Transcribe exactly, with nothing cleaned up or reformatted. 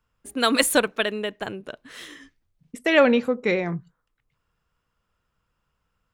No me sorprende tanto. Este era un hijo que